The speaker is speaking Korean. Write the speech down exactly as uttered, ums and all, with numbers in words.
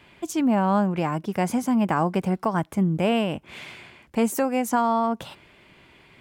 해지면 우리 아기가 세상에 나오게 될 것 같은데 뱃속에서